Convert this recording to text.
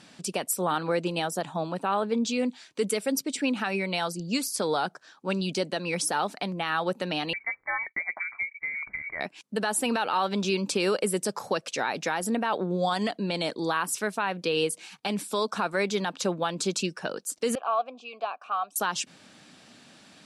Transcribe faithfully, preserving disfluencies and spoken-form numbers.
to get salon-worthy nails at home with Olive and June, the difference between how your nails used to look when you did them yourself and now with the mani. The best thing about Olive and June too is it's a quick dry. Dries in about one minute, lasts for five days, and full coverage in up to one to two coats. Visit olive and june dot com slash